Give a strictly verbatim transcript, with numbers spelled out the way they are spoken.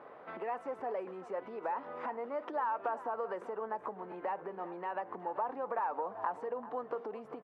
Gracias a la iniciativa, Janenetla ha pasado de ser una comunidad denominada como Barrio Bravo a ser un punto turístico